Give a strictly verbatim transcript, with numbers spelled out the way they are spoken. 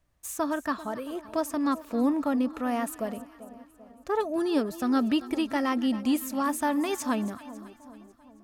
सहरका हरेक पसलमा फोन गर्ने प्रयास गरेँ तर उनीहरूसँग बिक्रीका लागि डिसवासर नै छैन।